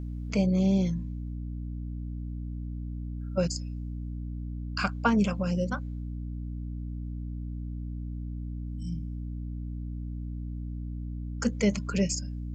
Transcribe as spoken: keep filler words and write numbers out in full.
그때는 그거였어요. 각반이라고 해야 되나? 네. 그때도 그랬어요.